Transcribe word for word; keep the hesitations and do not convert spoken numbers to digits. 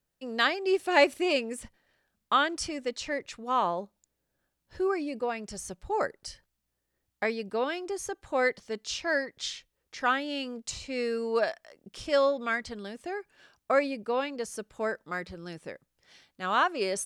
ninety-five things onto the church wall, who are you going to support? Are you going to support the church trying to kill Martin Luther, or are you going to support Martin Luther? Now, obviously,